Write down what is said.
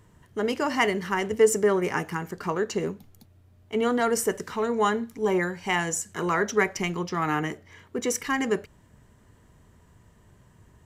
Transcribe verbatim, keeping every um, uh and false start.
Let me go ahead and hide the visibility icon for color two. And you'll notice that the color one layer has a large rectangle drawn on it, which is kind of a